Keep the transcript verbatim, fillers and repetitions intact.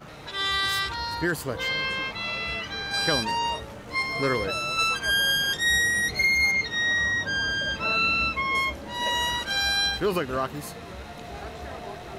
Spear switch. Killing me. Literally. Feels like the Rockies.